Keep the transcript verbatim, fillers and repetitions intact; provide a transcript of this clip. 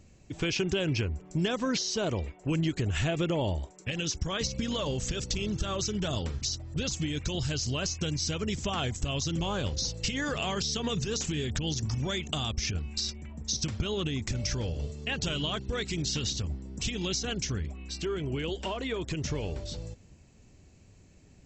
Efficient engine. Never settle when you can have it all, and is priced below fifteen thousand dollars. This vehicle has less than seventy-five thousand miles. Here are some of this vehicle's great options: stability control, anti-lock braking system, keyless entry, steering wheel audio controls,